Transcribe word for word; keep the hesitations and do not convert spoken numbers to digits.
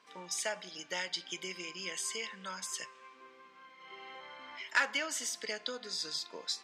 responsabilidade que deveria ser nossa. Há deuses para todos os gostos.